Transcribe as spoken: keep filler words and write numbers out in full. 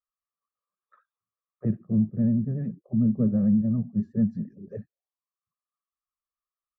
Per comprendere come guadagnano queste aziende.